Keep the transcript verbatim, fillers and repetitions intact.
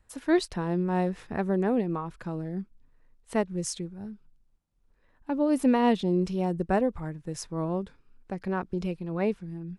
"It's the first time I've ever known him off-color," said Wistuba. "I've always imagined he had the better part of this world that could not be taken away from him."